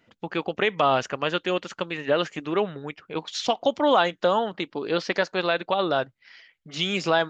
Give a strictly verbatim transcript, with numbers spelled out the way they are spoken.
porque eu comprei básica, mas eu tenho outras camisas delas que duram muito. Eu só compro lá, então, tipo, eu sei que as coisas lá é de qualidade. Jeans lá é